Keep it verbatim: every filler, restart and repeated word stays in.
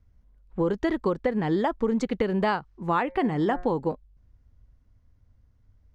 ஒருத்தருக்கு ஒருத்தர் நல்லா புரிஞ்சுக்கிட்டு இருந்தா வாழ்க்கை நல்லா போகும்.